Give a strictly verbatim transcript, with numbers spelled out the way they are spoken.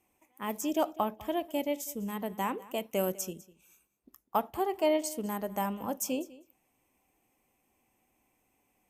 आजिर अठारह कैरेट सुनार दाम केते अछि? अठारह कैरेट सुनार दाम अछि